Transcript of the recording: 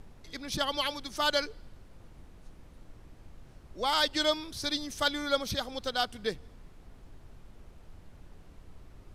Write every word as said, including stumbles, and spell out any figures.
ibnu Cheikh Mouhamadou Fadal waajuram Sëriñ Falilu la mu Cheikh Moutada tudde